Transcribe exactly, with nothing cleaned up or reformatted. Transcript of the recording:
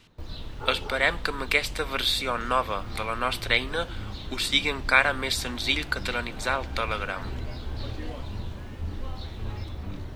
Esperem que amb aquesta versió nova de la nostra eina us sigui encara més senzill catalanitzar el Telegram.